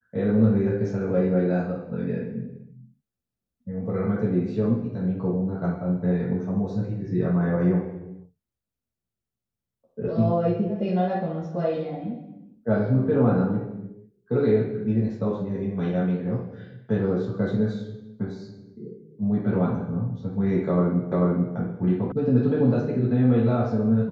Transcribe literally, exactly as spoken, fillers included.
Hay algunos videos que salgo ahí bailando todavía en, en un programa de televisión y también con una cantante muy famosa aquí que se llama Eva Young. Pero es, mu- Ay, fíjate que no la conozco a ella, ¿eh? claro, es muy peruana, muy, creo que vive en Estados Unidos, vive en Miami, creo, pero sus canciones, pues, muy peruanas, ¿no? O sea, es muy dedicado al, al, al público. Cuéntame, tú me contaste que tú también bailabas en una